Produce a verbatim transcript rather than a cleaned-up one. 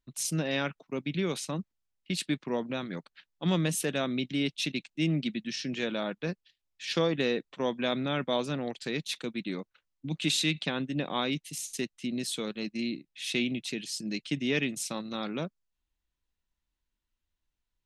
bağlantısını eğer kurabiliyorsan hiçbir problem yok. Ama mesela milliyetçilik, din gibi düşüncelerde şöyle problemler bazen ortaya çıkabiliyor. Bu kişi kendini ait hissettiğini söylediği şeyin içerisindeki diğer insanlarla